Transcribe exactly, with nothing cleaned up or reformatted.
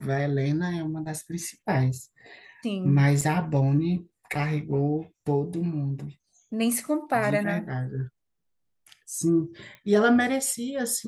A Helena é uma das principais, Sim, mas a Bonnie carregou todo mundo, nem se de compara, né? verdade. Sim, e ela merecia assim